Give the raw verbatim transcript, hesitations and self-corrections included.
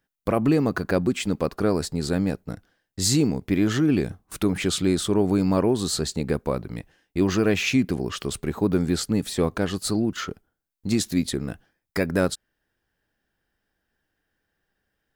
Проблема, как обычно, подкралась незаметно. Зиму пережили, в том числе и суровые морозы со снегопадами, и уже рассчитывал, что с приходом весны все окажется лучше. Действительно, когда...